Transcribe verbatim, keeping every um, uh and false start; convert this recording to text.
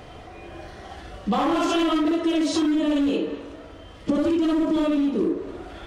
বাবা সাহেব আম্বেদকরের সামনে দাঁড়িয়ে প্রতিজ্ঞাপত্র লিখিত